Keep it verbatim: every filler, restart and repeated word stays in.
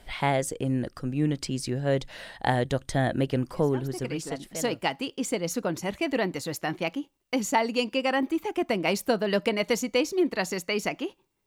has in communities. You heard uh, Doctor Megan Cole, who's a research fellow. Soy Katy y seré su conserje durante su estancia aquí. Es alguien que garantiza que tengáis todo lo que necesitéis mientras estéis aquí.